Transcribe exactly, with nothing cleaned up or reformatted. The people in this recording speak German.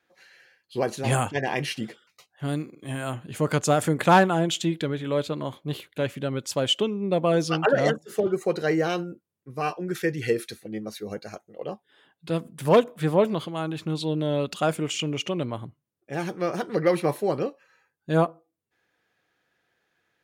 So als ja. kleiner Einstieg. Ja, ich wollte gerade sagen, für einen kleinen Einstieg, damit die Leute dann auch nicht gleich wieder mit zwei Stunden dabei sind. Die allererste ja. Folge vor drei Jahren war ungefähr die Hälfte von dem, was wir heute hatten, oder? Da wollt, wir wollten doch immer eigentlich nur so eine Dreiviertelstunde, Stunde machen. Ja, hatten wir, hatten wir glaube ich, mal vor, ne? Ja.